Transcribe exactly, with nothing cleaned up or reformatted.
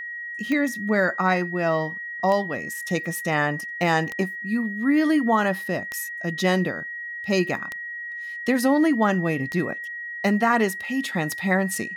here's where I will always take a stand. And if you really want to fix a gender pay gap, there's only one way to do it, and that is pay transparency.